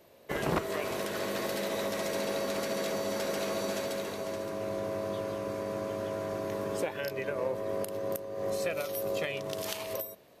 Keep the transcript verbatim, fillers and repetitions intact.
It's a handy little setup for chain